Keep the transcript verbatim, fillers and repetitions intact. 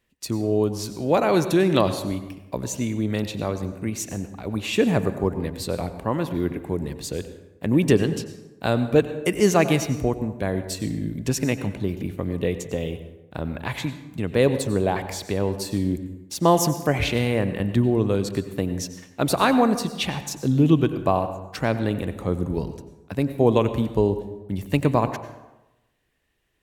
towards what I was doing last week. Obviously, we mentioned I was in Greece, and we should have recorded an episode. I promised we would record an episode, and we didn't. Um, but it is, I guess, important, Barry, to disconnect completely from your day-to-day. Um, actually, you know, be able to relax, be able to smell some fresh air, and, and do all of those good things. Um, so I wanted to chat a little bit about traveling in a COVID world. I think for a lot of people, when you think about